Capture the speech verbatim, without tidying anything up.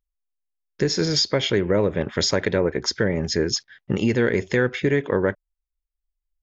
This is especially relevant for psychedelic experiences in either a therapeutic or recreational